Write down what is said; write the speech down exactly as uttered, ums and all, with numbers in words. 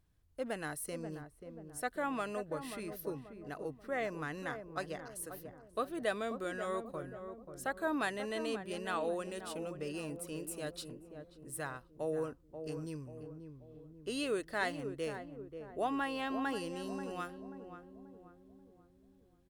Eba na asɛm ni. Sakrama no bɔ hwee fom na oprai man na ɔyɛ asefo. Ofi da member no rekɔ no. Sakrama ne ne bi na ɔwɔ n'akyi no bɛyɛ ntinti akyen. Za ɔwɔ enyim no. Eyi reka hende. Wɔman yɛn ma yɛn niwa.